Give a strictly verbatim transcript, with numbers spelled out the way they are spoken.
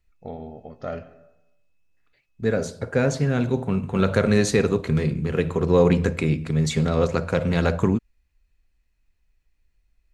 o, o tal. Verás, acá hacen algo con, con la carne de cerdo que me, me recordó ahorita que, que mencionabas la carne a la cruz.